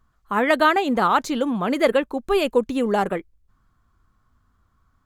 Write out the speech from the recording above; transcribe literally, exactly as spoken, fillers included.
அழகான இந்த ஆற்றிலும் மனிதர்கள் குப்பையை கொட்டியுள்ளார்கள்